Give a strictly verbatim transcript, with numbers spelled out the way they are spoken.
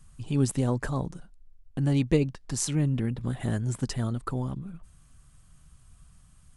He was the alcalde, and that he begged to surrender into my hands the town of Coamo.